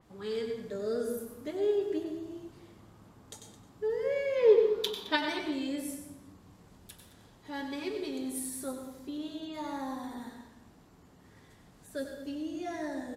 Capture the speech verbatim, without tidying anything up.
When does baby? Her name is. Her name is Sophia. Sophia.